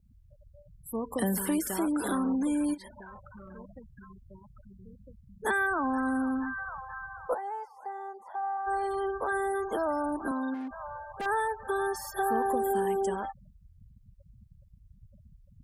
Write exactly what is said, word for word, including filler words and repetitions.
everything I need. Now I'm wasting time when you're not by my side.